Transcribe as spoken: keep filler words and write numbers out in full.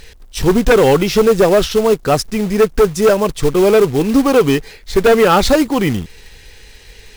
ছবিটার অডিশনে যাওয়ার সময় কাস্টিং ডিরেক্টর যে আমার ছোটবেলার বন্ধু বেরোবে সেটা আমি আশাই করিনি।